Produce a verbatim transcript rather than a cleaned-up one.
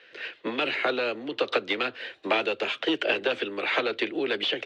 مرحلة متقدمة بعد تحقيق أهداف المرحلة الأولى بشكل